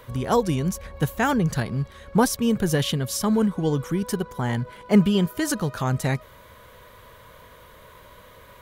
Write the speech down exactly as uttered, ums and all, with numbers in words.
The Eldians, the founding Titan, must be in possession of someone who will agree to the plan and be in physical contact